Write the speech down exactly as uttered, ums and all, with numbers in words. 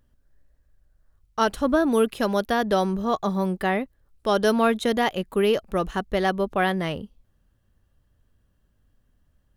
অথবা মোৰ ক্ষমতা দম্ভ অহংকাৰ পদমৰ্যদা একোৰেই প্ৰভাৱ পেলাব পৰা নাই